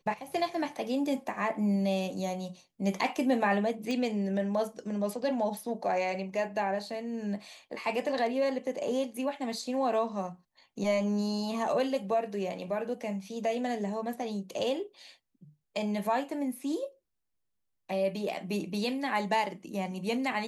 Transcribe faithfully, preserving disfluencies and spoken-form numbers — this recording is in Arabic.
بحس ان احنا محتاجين نتع... ن... يعني نتأكد من المعلومات دي من من مصد... من مصادر موثوقة، يعني بجد، علشان الحاجات الغريبة اللي بتتقال دي واحنا ماشيين وراها. يعني هقولك برضو، يعني برضو كان في دايما اللي هو مثلا يتقال ان فيتامين سي آه، بي... بي... بيمنع البرد، يعني بيمنع ان